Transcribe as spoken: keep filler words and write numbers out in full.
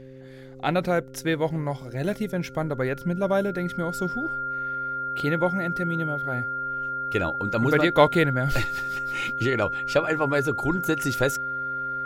Anderthalb, zwei Wochen noch relativ entspannt, aber jetzt mittlerweile denke ich mir auch so, huh, keine Wochenendtermine mehr frei. Genau. Und, da muss und bei man, dir gar keine mehr. Ja, genau. Ich habe einfach mal so grundsätzlich fest